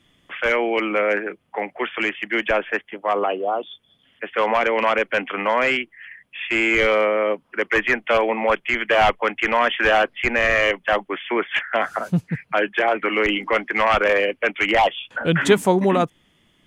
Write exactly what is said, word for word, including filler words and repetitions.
Trofeul concursului Sibiu Jazz Festival la Iași este o mare onoare pentru noi și uh, reprezintă un motiv de a continua și de a ține ceagul sus al jazzului în continuare pentru Iași. În ce formulă